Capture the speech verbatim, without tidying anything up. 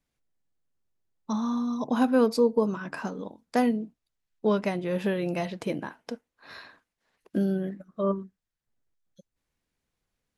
哦，我还没有做过马卡龙，但我感觉是应该是挺难的。嗯，然后